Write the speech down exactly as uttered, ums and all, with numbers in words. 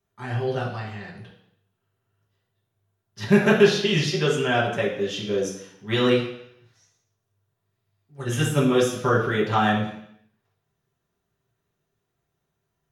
I hold out my hand. she she doesn't know how to take this. She goes, really? What is this the most appropriate time?